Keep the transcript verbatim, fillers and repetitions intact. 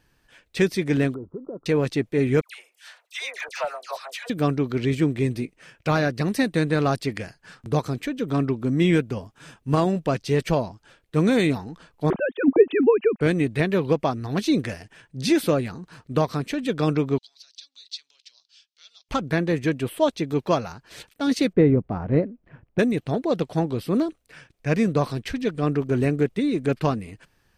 Chelsea language, Chewache pay your Gandu Rijum Gindi, Taya Jansen Tende Lachiga, Dokan Chuju Gandu Gamiudo, Maumpa Checho, Dongayang, Penny Dender Gopa Nanshinga, Jisoyang, Dokan Chuju Gandu Pat Dender Jojo Sochi Gokola, Tanshe pay your pare, then you tombo the Congo sooner, Tarin Dokan Chuju Gandu Language Gatoni.